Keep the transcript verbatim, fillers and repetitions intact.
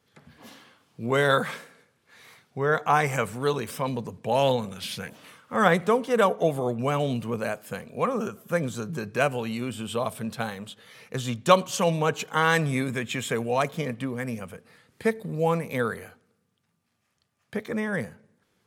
where, where I have really fumbled the ball in this thing. All right, don't get overwhelmed with that thing. One of the things that the devil uses oftentimes is he dumps so much on you that you say, well, I can't do any of it. Pick one area. Pick an area.